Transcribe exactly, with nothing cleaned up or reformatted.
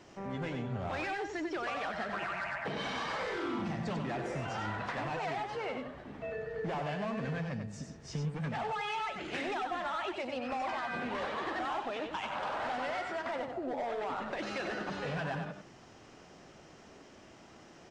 你会迎合啊？我应该会生气，我要咬下去。这种比较刺激，咬下去。咬南方可能会很兴奋。那万一要一咬它，然后一卷给你猫下去，然后回来，两个人在车上开始互殴啊，对，可能。等一下，等一下。